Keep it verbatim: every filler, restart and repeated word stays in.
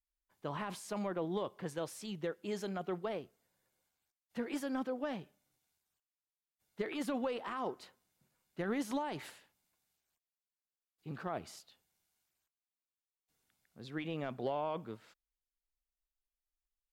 They'll have somewhere to look because they'll see there is another way. There is another way. There is a way out. There is life in Christ. I was reading a blog of